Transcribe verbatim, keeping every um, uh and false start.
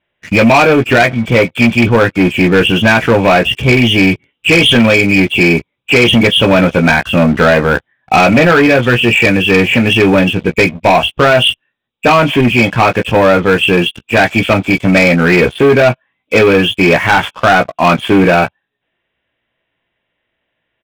Yamato Dragon Cake Genki Horiguchi versus Natural Vibes K Z Jason Lee U T. Jason gets the win with a maximum driver. Uh, Minorita versus Shimizu. Shimizu wins with the big boss press. Don Fuji and Kagetora versus Jackie Funky Kamei and Ryo Fuda. It was the half crab on Fuda.